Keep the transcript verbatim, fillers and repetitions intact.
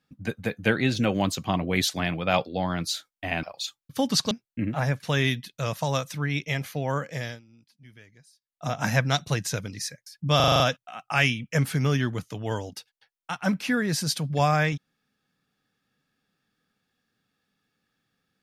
th- th- there is no Once Upon a Wasteland without Lawrence and else. Full disclosure, mm-hmm. I have played uh, Fallout three and four and New Vegas. Uh, I have not played seventy-six, but I am familiar with the world. I- I'm curious as to why